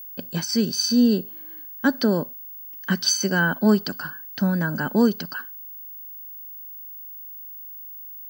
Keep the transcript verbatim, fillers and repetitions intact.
やすいし、あと、空き巣が多いとか、盗難が多いとか、